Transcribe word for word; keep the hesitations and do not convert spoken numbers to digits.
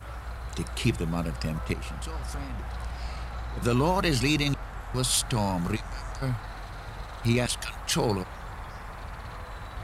to keep them out of temptation. So, friend, if the Lord is leading you to a storm, remember, He has control of